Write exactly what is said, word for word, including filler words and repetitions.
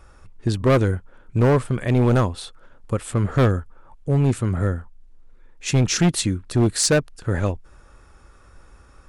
his brother, nor from anyone else, but from her, only from her. She entreats you to accept her help.